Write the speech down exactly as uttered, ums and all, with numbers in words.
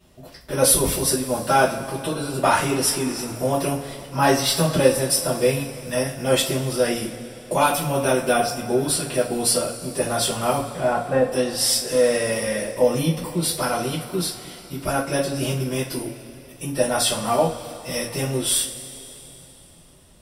pela sua força de vontade, por todas as barreiras que eles encontram, mas estão presentes também, né? Nós temos aí quatro modalidades de bolsa, que é a Bolsa Internacional para atletas é, olímpicos, paralímpicos e para atletas de rendimento internacional. É, temos